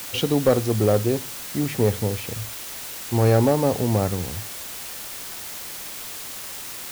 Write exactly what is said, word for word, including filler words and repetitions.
Szedł bardzo blady i uśmiechnął się. Moja mama umarła.